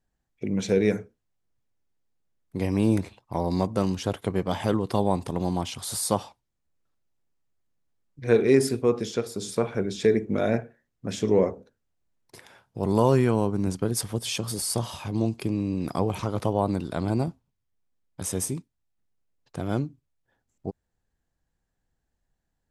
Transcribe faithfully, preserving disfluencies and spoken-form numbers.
في المشاريع. جميل. هو مبدأ المشاركة بيبقى حلو طبعا طالما مع الشخص الصح. هل إيه صفات الشخص الصح اللي تشارك معاه مشروعك؟ والله هو بالنسبة لي صفات الشخص الصح ممكن أول حاجة طبعا الأمانة، أساسي. تمام.